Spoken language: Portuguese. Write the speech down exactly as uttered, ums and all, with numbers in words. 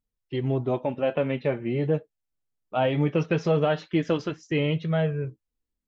que mudou completamente a vida. Aí muitas pessoas acham que isso é o suficiente, mas